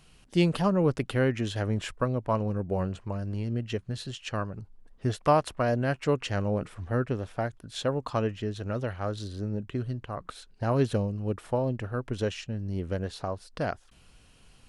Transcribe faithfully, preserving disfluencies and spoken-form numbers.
The encounter with the carriages having sprung upon Winterbourne's mind the image of Missus Charman, his thoughts by a natural channel went from her to the fact that several cottages and other houses in the two Hintocks, now his own, would fall into her possession in the event of South's death.